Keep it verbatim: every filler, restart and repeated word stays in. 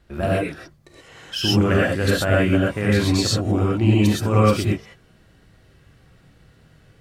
välillä. Suurlähettiläspäivillä Helsingissä puhunut Niinistö korosti,